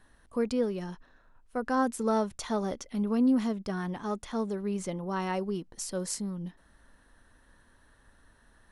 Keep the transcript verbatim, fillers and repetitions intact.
Cordelia, for God's love tell it, and when you have done, I'll tell the reason why I weep so soon.